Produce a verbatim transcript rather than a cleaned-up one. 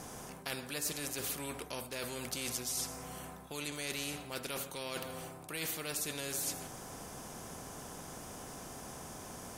and blessed is the fruit of thy womb, Jesus. Holy Mary, Mother of God, pray for us sinners,